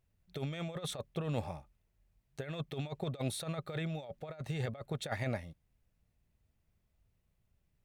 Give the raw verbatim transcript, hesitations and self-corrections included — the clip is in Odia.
ତୁମେ ମୋର ଶତ୍ରୁ ନୁହଁ, ତେଣୁ ତୁମକୁ ଦଂଶନ କରି ମୁଁ ଅପରାଧୀ ହେବାକୁ ଚାହେଁ ନାହିଁ ।